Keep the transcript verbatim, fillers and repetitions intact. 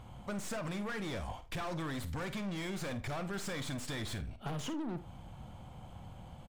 seven seventy Radio, Calgary's breaking news and conversation station. Uh, so